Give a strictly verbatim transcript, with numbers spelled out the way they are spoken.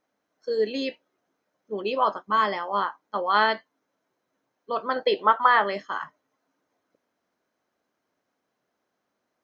คือรีบ หนูรีบออกจากบ้านแล้วอะแต่ว่ารถมันติดมากๆเลยค่ะ